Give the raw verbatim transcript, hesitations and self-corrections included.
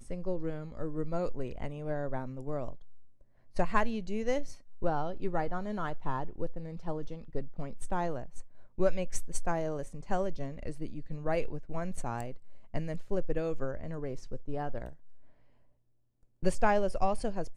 single room or remotely anywhere around the world. So how do you do this? Well, you write on an iPad with an intelligent GoodPoint stylus. What makes the stylus intelligent is that you can write with one side and then flip it over and erase with the other. The stylus also has